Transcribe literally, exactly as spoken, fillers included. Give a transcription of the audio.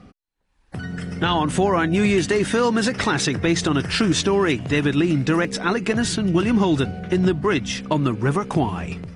Now on four, our New Year's Day film is a classic based on a true story. David Lean directs Alec Guinness and William Holden in The Bridge on the River Kwai.